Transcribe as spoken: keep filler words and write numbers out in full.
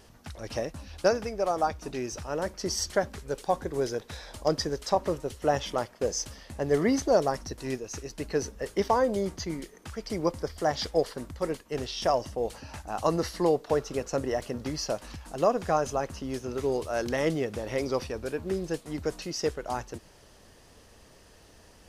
Okay, another thing that I like to do is I like to strap the Pocket Wizard onto the top of the flash like this. And the reason I like to do this is because if I need to quickly whip the flash off and put it in a shelf or uh, on the floor pointing at somebody, I can do so. A lot of guys like to use a little uh, lanyard that hangs off here, but it means that you've got two separate items.